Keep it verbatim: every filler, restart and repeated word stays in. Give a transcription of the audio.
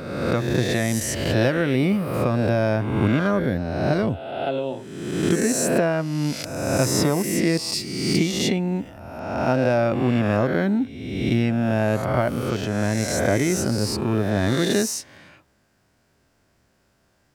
Doktor James Cleverly von der Uni Melbourne. Hallo. Hallo. Du bist ähm, Associate Teaching an der Uni Melbourne im äh, Department for Germanic Studies an der School of Languages.